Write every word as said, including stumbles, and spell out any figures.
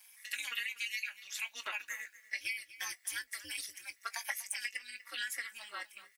इतनी हो जानी चाहिए कि हम दूसरों को उतारते हैं। ये इतना अच्छा तो नहीं, तुम्हें पता कैसे चले कि मैं खुला सिर्फ मंगवाती हूँ।